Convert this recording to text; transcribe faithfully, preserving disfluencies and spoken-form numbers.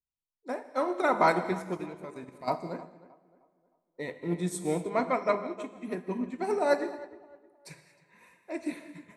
Né? É um trabalho que eles poderiam fazer de fato, né? É um desconto, mas para dar algum tipo de retorno de verdade. É que